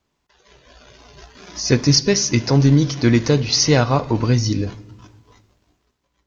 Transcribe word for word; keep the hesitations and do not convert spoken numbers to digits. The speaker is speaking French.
Cette espèce est endémique de l'État du Ceará au Brésil.